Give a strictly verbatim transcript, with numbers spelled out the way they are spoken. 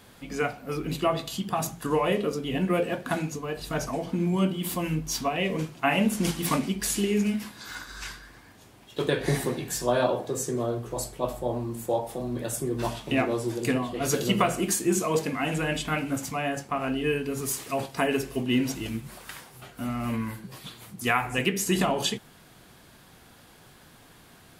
Wie gesagt, also ich glaube, KeyPass Droid, also die Android-App kann, soweit ich weiß, auch nur die von zwei und eins, nicht die von X lesen. Ich glaube, der Punkt von X war ja auch, dass sie mal einen Cross-Plattform-Fork vom ersten gemacht haben. Ja, oder so, genau. Also KeyPass X ist aus dem Einser entstanden, das Zweier ist parallel, das ist auch Teil des Problems eben. Ähm, ja, da gibt es sicher auch Schick